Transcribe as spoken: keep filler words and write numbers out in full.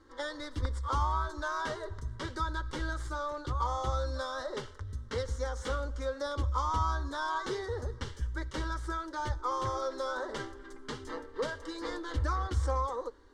And if it's all night, we're gonna kill a sound all night. Yes, your sound kill them all night. We kill a sound guy all night. Working in the dancehall.